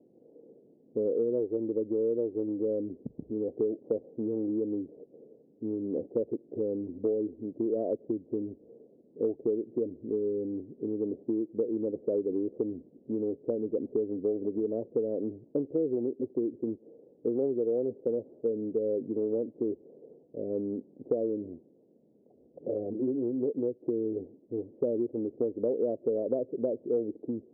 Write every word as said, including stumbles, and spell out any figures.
So Earl Wind of a Earl and um, you know, felt for young Liam. He's you know, a terrific um, boy, great attitudes and all credit to him. Um, he made a mistake, but he never shied away from you know trying to get himself involved in the game after that. And, and players will make mistakes, and as long as they're honest enough and uh, you know want to um, try and um, not, not to you know, shy away from responsibility after that, that's that's always key.